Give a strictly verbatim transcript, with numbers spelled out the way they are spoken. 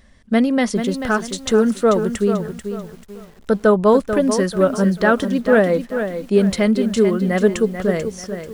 Many messages passed to and fro between them. But though both princes were undoubtedly brave, the intended duel never took place.